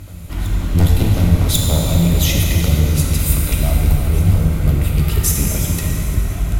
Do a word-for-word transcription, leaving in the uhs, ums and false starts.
Nachdem beim Ausbau einiges schiefgegangen ist, verklagen Gröner und Manfred jetzt den Architekten.